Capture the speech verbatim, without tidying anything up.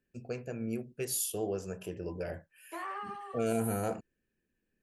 cinquenta mil pessoas naquele lugar. Ah, Aham.